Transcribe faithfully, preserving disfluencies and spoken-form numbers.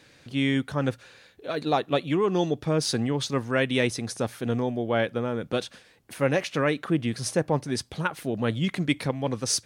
You kind of, like, like you're a normal person, you're sort of radiating stuff in a normal way at the moment, but for an extra eight quid, you can step onto this platform where you can become one of the